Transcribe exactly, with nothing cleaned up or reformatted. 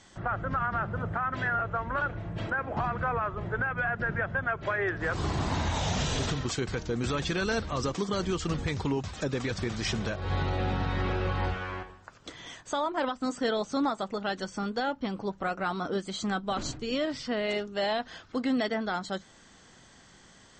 Atasını, anasını tanımayan adamlar ne bu halka lazımdır, ne bu edebiyata, ne bu poeziya. Bütün bu söhbət və müzakirələr Azadlıq Radiosunun Pen Klub ədəbiyyat verilişində. Salam, hər vaxtınız xeyir olsun. Azadlıq Radiosunda Pen Klub proqramı öz işinə başlayır və bugün nədən danışacağıq?